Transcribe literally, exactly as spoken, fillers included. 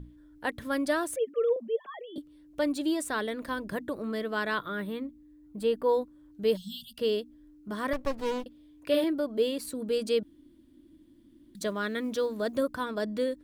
अठवंजाहु सैकिड़ो बिहारी पंजवीह सालनि खां घटि उमिरि वारा आहिनि, जेको बिहार खे भारत जे कंहिं बि ॿिए सूबे जे जवाननि जो वधि खां वधि